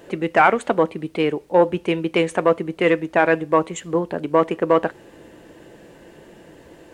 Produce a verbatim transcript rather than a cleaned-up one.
Ti bitaru sta boti biteru, o biten biten sta boti bitere bitara di boti sbuta, di boti che bota.